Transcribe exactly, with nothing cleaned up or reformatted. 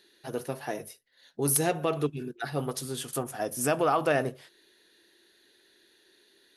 حضرتها في حياتي. والذهاب برضو كان من احلى الماتشات اللي شفتهم في حياتي، الذهاب والعوده يعني.